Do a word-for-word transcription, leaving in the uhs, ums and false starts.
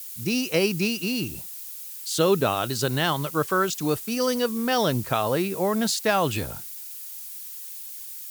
D A D E. Sodad is a noun that refers to a feeling of melancholy or nostalgia.